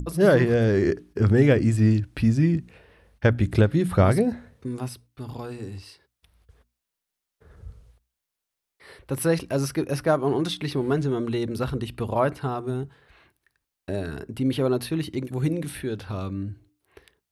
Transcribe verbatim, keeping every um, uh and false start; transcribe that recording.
Ja, ja, mega easy peasy. Happy clappy. Frage? Was, was bereue ich? Tatsächlich, also es, gibt, es gab unterschiedliche Momente in meinem Leben, Sachen, die ich bereut habe, äh, die mich aber natürlich irgendwo hingeführt haben.